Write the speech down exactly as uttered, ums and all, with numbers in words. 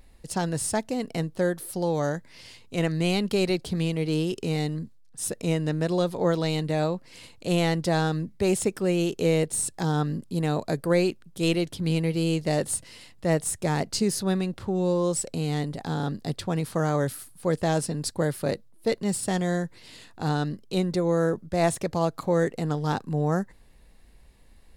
It's on the second and third floor in a man-gated community in in the middle of Orlando. And um, basically it's, um, you know, a great gated community that's that's got two swimming pools and um, a twenty-four hour, four thousand square foot fitness center, um, indoor basketball court, and a lot more.